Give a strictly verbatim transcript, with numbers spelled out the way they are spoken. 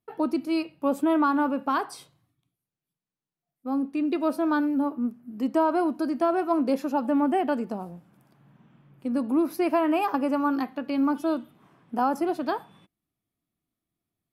প্রতিটি প্রশ্নের মান হবে পাঁচ এবং তিনটি প্রশ্নের মান দিতে হবে, উত্তর দিতে হবে এবং দেড়শো শব্দের মধ্যে এটা দিতে হবে। কিন্তু গ্রুপ সি এখানে নেই, আগে যেমন একটা টেন মার্কসও দেওয়া ছিল সেটা